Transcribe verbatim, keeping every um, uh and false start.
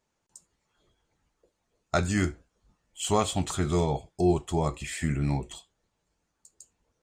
Adieu ! sois son trésor, ô toi qui fus le nôtre !